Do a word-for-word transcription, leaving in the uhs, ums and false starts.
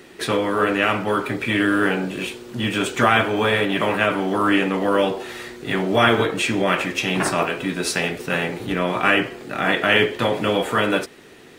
over in the onboard computer, and just, you just drive away and you don't have a worry in the world. You know, why wouldn't you want your chainsaw to do the same thing? You know, I, I, I don't know a friend that's